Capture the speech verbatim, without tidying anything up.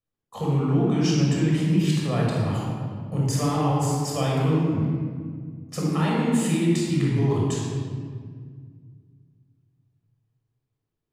chronologisch natürlich nicht weitermachen, und zwar aus zwei Gründen. Zum einen fehlt die Geburt.